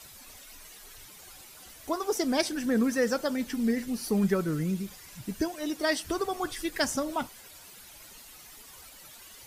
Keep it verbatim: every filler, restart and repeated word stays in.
Quando você mexe nos menus é exatamente o mesmo som de Elden Ring. Então ele traz toda uma modificação, uma